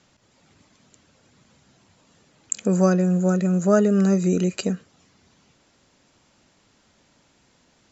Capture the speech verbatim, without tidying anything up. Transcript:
валим валим валим на велике